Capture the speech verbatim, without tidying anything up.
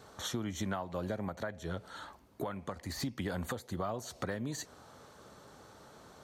la versió original del llargmetratge quan participi en festivals, premis